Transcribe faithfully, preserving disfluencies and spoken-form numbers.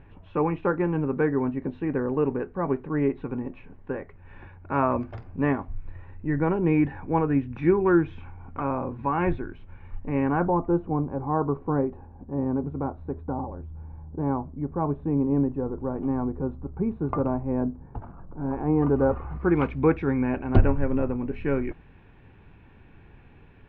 So when you start getting into the bigger ones, you can see they're a little bit, probably three eighths of an inch thick. Um, now, you're going to need one of these jeweler's uh, visors. And I bought this one at Harbor Freight, and it was about six dollars. Now, you're probably seeing an image of it right now because the pieces that I had, uh, I ended up pretty much butchering that, and I don't have another one to show you.